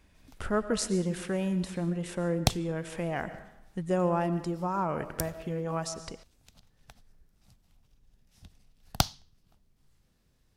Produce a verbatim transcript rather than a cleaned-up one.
purposely refrained from referring to your affair, though I am devoured by curiosity.